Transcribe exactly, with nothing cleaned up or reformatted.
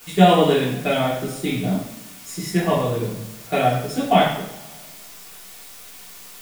Ciddi havaların karartısıyla sisli havaların karartısı farklı.